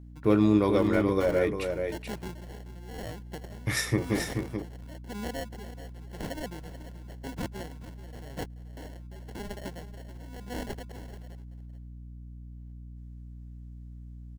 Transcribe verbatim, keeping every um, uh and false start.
Todo el mundo caminando derecho.